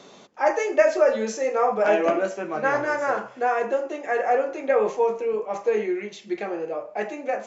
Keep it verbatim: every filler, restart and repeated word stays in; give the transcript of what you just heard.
I think that's what you say now, but I, I think nah nah nah nah. I don't think I I don't think that will fall through after you reach become an adult. I think that's